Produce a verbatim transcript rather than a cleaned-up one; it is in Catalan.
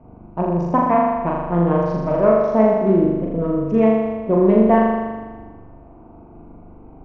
Es destaca que en el separador s'ha introduït tecnologia que augmenta